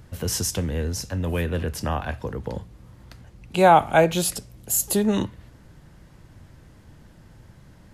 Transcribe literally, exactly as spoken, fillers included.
the system is and the way that it's not equitable. Yeah, I just, student